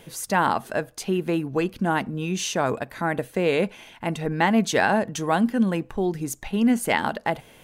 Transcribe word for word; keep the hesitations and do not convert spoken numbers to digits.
Staff of T V weeknight news show A Current Affair and her manager drunkenly pulled his penis out at